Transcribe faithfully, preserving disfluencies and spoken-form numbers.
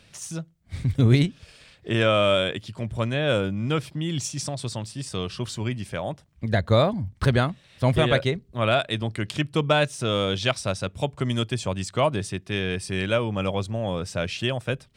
Oui. Et, euh, et qui comprenait euh, neuf mille six cent soixante-six euh, chauves-souris différentes. D'accord, très bien. Ça en fait et, un paquet. Euh, voilà, et donc euh, CryptoBats euh, gère sa, sa propre communauté sur Discord et c'était, c'est là où malheureusement euh, ça a chié en fait.